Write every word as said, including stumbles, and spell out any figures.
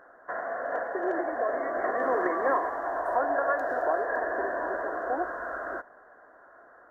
스님들이 머리를 제대로 오면요 건강한 그 머리카락들을 잡으셨고